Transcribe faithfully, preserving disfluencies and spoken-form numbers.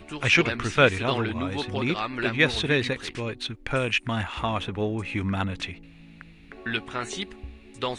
I should have preferred it otherwise, indeed, but yesterday's exploits have purged my heart of all humanity.